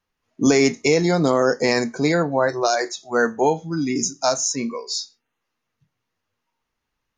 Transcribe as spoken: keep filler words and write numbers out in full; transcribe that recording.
"Lady Eleanor" and "Clear White Light" were both released as singles.